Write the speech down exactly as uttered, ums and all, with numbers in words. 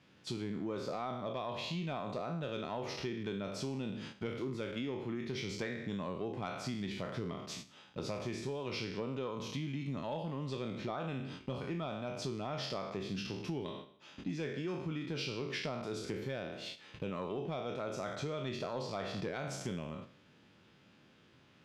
Zu den U S A, aber auch China und anderen aufstrebenden Nationen wirkt unser geopolitisches Denken in Europa ziemlich verkümmert. Das hat historische Gründe und die liegen auch in unseren kleinen, noch immer nationalstaatlichen Strukturen. Dieser geopolitische Rückstand ist gefährlich, denn Europa wird als Akteur nicht ausreichend ernst genommen.